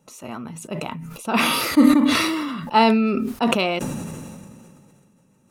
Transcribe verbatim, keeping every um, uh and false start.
to say on this again. Sorry. um, okay.